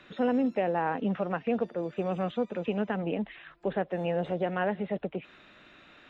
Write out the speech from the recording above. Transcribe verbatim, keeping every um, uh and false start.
solamente a la información que producimos nosotros, sino también pues atendiendo esas llamadas y esas peticiones.